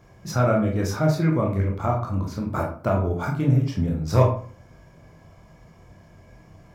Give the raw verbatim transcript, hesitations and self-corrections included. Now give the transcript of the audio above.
사람에게 사실관계를 파악한 것은 맞다고 확인해 주면서